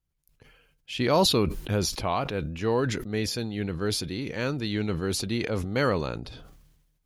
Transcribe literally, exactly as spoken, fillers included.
She also has taught at George Mason University and the University of Maryland.